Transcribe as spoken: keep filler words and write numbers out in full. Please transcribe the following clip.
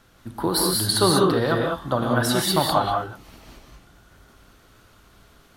du Causse de Sauveterre dans le Massif central.